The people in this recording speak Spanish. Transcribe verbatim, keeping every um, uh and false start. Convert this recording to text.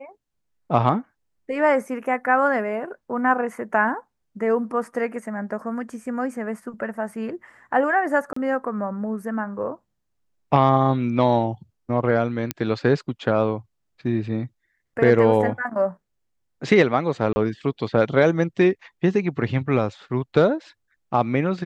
Ajá. Te iba a decir que acabo de ver una receta de un postre que se me antojó muchísimo y se ve súper fácil. ¿Alguna vez has comido como mousse de mango? Ah, no, no realmente, los he escuchado, sí, sí, sí, ¿Pero te gusta el pero mango? sí, el mango, o sea, lo disfruto, o sea, realmente, fíjate que, por ejemplo, las frutas, a menos